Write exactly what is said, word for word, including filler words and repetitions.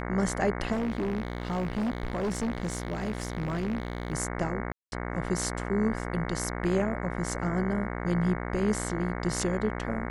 Must I tell you how he poisoned his wife's mind with doubt of his truth and despair of his honor when he basely deserted her?